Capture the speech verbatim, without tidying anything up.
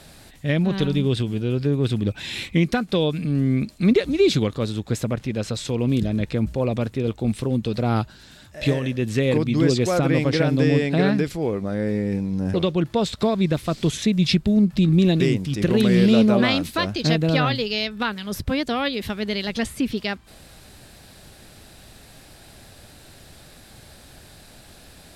Eh, mo mm. te lo dico subito, te lo dico subito. E intanto mh, mi, mi dici qualcosa su questa partita Sassuolo-Milan, che è un po' la partita del confronto tra Pioli, De Zerbi, due, due che stanno in facendo grande, mo- in grande eh? forma. Che... dopo il post-Covid ha fatto sedici punti, il Milan ventitré in meno. Ma infatti c'è eh, Pioli che va nello spogliatoio e fa vedere la classifica.